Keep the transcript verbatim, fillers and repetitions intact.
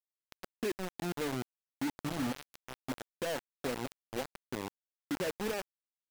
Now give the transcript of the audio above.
couldn't even myself because we don't